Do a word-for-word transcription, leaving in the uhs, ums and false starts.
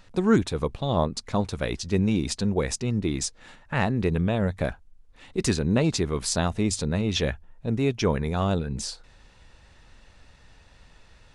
the root of a plant cultivated in the East and West Indies and in America. It is a native of southeastern Asia and the adjoining islands.